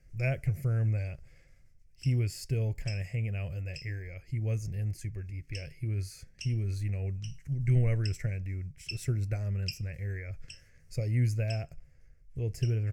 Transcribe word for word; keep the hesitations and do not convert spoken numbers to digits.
that confirmed that he was still kind of hanging out in that area. He wasn't in super deep yet. He was, he was, you know, doing whatever he was trying to do, assert his dominance in that area. So I used that little tidbit of